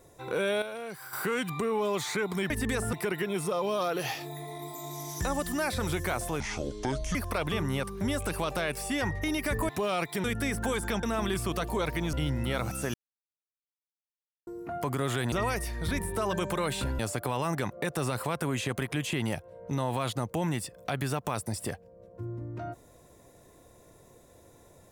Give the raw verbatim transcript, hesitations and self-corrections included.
Эх, хоть бы волшебный тебе сок организовали. А вот в нашем ЖК, слышал, таких проблем нет. Места хватает всем, и никакой паркинг. И ты с поиском нам в лесу такой организм. И нервы цель. Погружение. Давать жить стало бы проще. С аквалангом – это захватывающее приключение. Но важно помнить о безопасности.